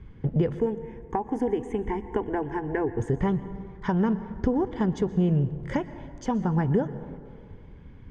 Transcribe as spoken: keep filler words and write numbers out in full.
Địa phương có khu du lịch sinh thái cộng đồng hàng đầu của xứ Thanh, hàng năm thu hút hàng chục nghìn khách trong và ngoài nước.